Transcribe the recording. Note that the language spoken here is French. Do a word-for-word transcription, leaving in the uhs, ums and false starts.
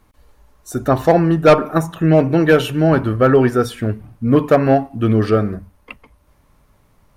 C'est un formidable instrument d'engagement et de valorisation, notamment de nos jeunes.